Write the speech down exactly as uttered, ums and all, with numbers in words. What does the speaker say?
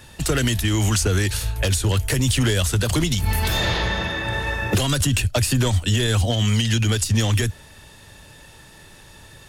La météo, vous le savez, elle sera caniculaire cet après-midi. Dramatique accident hier en milieu de matinée en Guet.